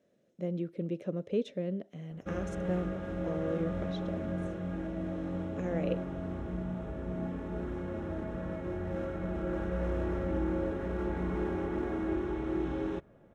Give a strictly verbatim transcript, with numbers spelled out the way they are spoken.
then you can become a patron and ask them all your questions. All right.